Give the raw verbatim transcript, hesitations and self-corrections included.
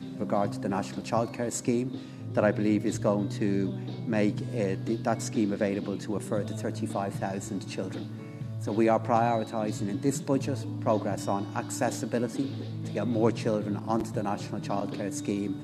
with regard to the National Childcare Scheme that I believe is going to make uh, that scheme available to a further thirty-five thousand children. So we are prioritising in this budget progress on accessibility to get more children onto the National Childcare Scheme.